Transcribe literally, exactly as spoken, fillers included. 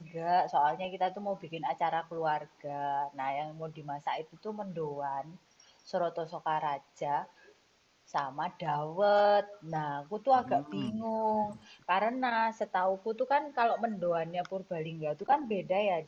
Enggak, soalnya kita tuh mau bikin acara keluarga. Nah, yang mau dimasak itu tuh mendoan, Seroto Sokaraja, sama dawet. Nah, aku tuh agak Hmm. bingung. Karena setauku tuh kan kalau mendoannya Purbalingga tuh kan beda ya